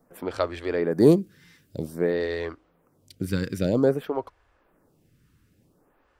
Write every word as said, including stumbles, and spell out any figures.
עצמך בשביל הילדים, וזה זה היה מאיזשהו מקום.